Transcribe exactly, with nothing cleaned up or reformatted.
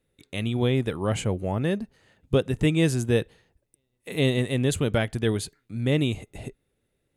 any way that Russia wanted. But the thing is, is that, and, and this went back to there was many